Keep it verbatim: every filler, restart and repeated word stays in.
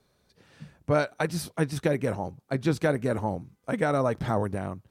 But I just I just got to get home. I just got to get home. I got to like power down.